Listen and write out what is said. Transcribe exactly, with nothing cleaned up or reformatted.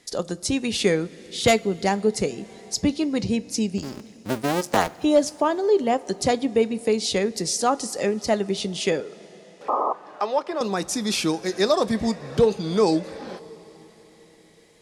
of the T V show Segun Dangote, speaking with Hip T V, reveals that he has finally left the Teju Babyface show to start his own television show. I'm working on my T V show. A, a lot of people don't know